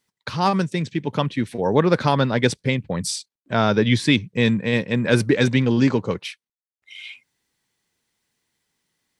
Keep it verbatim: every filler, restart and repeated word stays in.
common things people come to you for? What are the common, I guess, pain points uh, that you see in, in, in as, as being a legal coach?